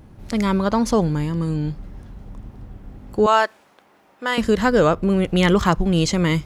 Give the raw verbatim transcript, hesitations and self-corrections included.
แต่งานมันก็ต้องส่งไหมอะมึงกูว่าไม่คือถ้าเกิดว่ามึงมีงานลูกค้าพรุ่งนี้ใช่ไหม